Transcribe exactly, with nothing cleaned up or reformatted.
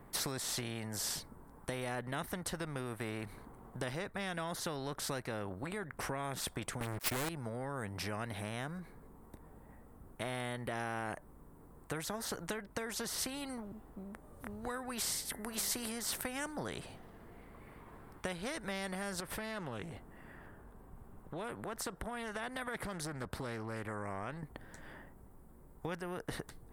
useless scenes. They add nothing to the movie. The hitman also looks like a weird cross between Jay Moore and Jon Hamm. And, uh, there's also, there, there's a scene where we, we see his family. The hitman has a family. What, what's the point of that? Never comes into play later on. What the,